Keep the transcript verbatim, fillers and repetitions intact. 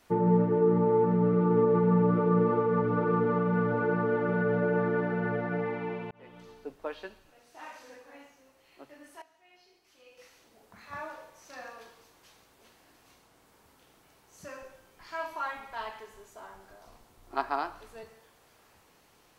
The question? Let's start with the question. Okay. So the separation case, how so? So how far back does this arm go? Uh huh. Is it